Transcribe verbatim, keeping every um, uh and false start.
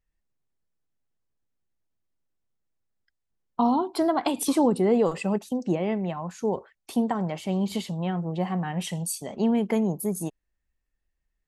哦，真的吗？哎，其实我觉得有时候听别人描述，听到你的声音是什么样子，我觉得还蛮神奇的，因为跟你自己